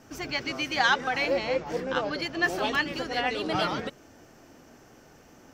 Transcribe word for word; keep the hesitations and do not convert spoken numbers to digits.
उसे कहती दीदी आप बड़े हैं, आप मुझे इतना सम्मान क्यों दे रही?